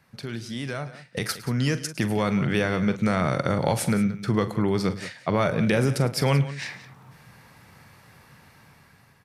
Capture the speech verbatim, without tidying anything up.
natürlich jeder exponiert geworden wäre mit einer äh, offenen Tuberkulose. Aber in der Situation